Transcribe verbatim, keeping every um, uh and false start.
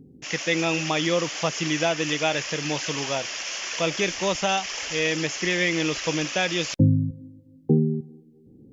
que tengan mayor facilidad de llegar a este hermoso lugar. Cualquier cosa eh, me escriben en los comentarios.